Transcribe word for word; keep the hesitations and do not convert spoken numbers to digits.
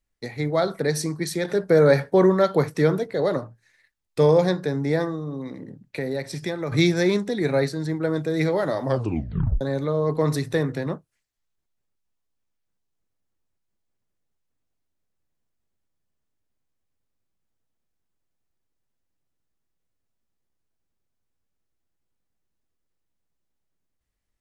Es igual, tres cinco y siete, pero es por una cuestión de que, bueno, todos entendían que ya existían los i de Intel y Ryzen simplemente dijo, bueno, vamos a tenerlo consistente, ¿no?